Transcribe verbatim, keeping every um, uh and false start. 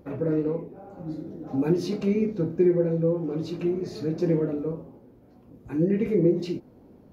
గడపడంలో, మనిషికి తృప్తినివ్వడంలో, మనిషికి స్వేచ్ఛనివ్వడంలో అన్నిటికీ మించి